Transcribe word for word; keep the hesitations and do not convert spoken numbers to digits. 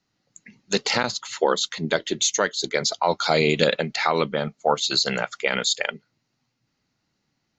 The task force conducted strikes against Al-Qaeda and Taliban forces in Afghanistan.